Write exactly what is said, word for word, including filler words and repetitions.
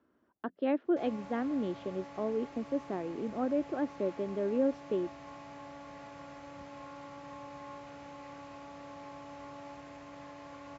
A careful examination is always necessary in order to ascertain the real state.